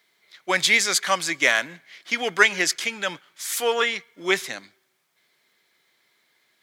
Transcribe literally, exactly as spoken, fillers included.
When Jesus comes again, he will bring his kingdom fully with him.